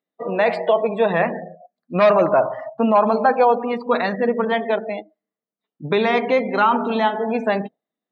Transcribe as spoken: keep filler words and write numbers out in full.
Next topic जो है नॉर्मलता। तो नॉर्मलता क्या होती है, इसको एन से रिप्रेजेंट करते हैं। विलय के ग्राम तुल्यांकों की संख्या